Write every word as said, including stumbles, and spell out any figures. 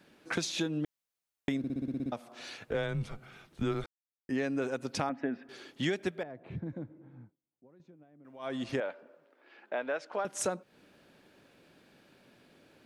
Christian and the end at the time says, "You at the back. What is your name and why are you here?" And that's quite something.